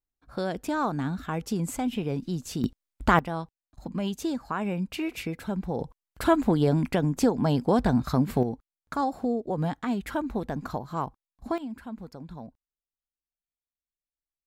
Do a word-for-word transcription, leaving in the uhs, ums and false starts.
和骄傲男孩近三十人一起大招美籍华人支持川普，川普赢拯救美国等横幅，高呼我们爱川普等口号，欢迎川普总统。